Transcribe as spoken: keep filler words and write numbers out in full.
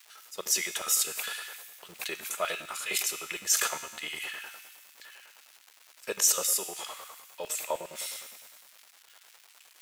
sonstige Taste und den Pfeil nach rechts oder links kann man die Fenster so aufbauen.